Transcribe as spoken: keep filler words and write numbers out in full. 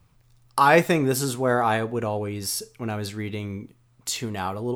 I think this is where I would always, when I was reading, tune out a little